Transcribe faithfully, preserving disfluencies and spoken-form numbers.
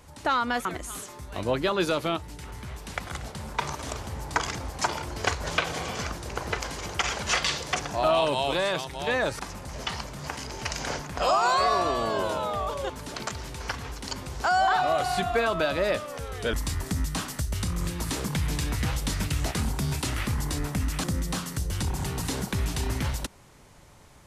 Thomas. On va regarder les enfants. Oh, oh presque, oh, presque. Oh! Oh! Oh, superbe arrêt.